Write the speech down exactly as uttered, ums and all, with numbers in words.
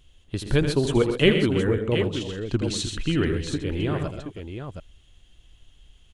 His pencils were everywhere acknowledged to be superior to any other.